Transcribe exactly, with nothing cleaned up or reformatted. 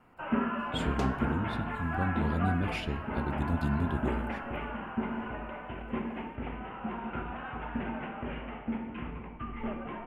Sur une pelouse, une bande de ramiers marchait avec des dandinements de gorge.